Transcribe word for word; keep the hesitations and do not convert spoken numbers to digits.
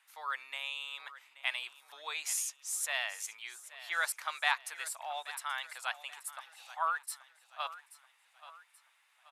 for a name, and a voice says, and you hear us come back to this all the time because I think it's the heart of